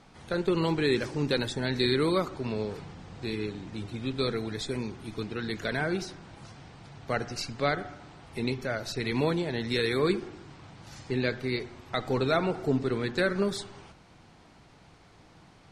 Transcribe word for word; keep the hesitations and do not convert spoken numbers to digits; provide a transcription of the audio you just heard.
Tanto en nombre de la Junta Nacional de Drogas como del Instituto de Regulación y Control del Cannabis, participar en esta ceremonia en el día de hoy, en la que acordamos comprometernos